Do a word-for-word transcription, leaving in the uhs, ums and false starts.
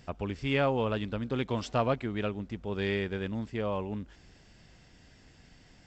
¿La policía o al ayuntamiento le constaba que hubiera algún tipo de, de denuncia o algún